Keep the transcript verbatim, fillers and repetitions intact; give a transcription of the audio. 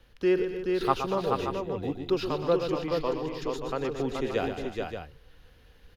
শাসনামলে গুপ্ত সাম্রাজ্যটি সর্বোচ্চ স্থানে পৌঁছে যায়।